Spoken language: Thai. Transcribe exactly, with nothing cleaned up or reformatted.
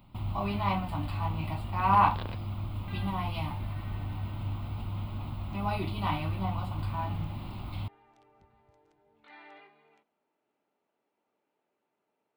เพราะวินัยมันสำคัญไงกัสก้าวินัยอ่ะไม่ว่าอยู่ที่ไหนวินัยมันสำคัญ